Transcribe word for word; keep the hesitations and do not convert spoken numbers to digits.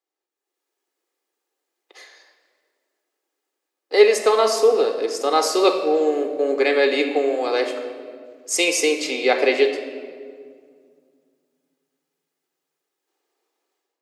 Eles estão na Sula. Eles estão na Sula com, com o Grêmio ali, com o Atlético. Sim, sim, te acredito.